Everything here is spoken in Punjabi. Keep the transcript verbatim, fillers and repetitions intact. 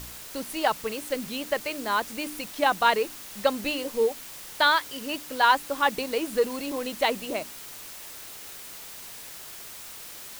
ਤੁਸੀਂ ਆਪਣੀ ਸੰਗੀਤ ਅਤੇ ਨਾਚ ਦੀ ਸਿੱਖਿਆ ਬਾਰੇ ਗੰਭੀਰ ਹੋ ਤਾਂ ਇਹ ਕਲਾਸ ਤੁਹਾਡੇ ਲਈ ਜ਼ਰੂਰੀ ਹੋਣੀ ਚਾਹੀਦੀ ਹੈ।